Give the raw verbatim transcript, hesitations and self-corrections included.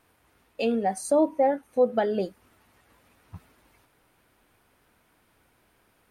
En la Southern Football League.